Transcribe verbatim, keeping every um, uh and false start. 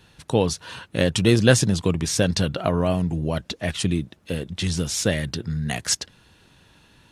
Of course, uh, today's lesson is going to be centered around what actually uh, Jesus said next.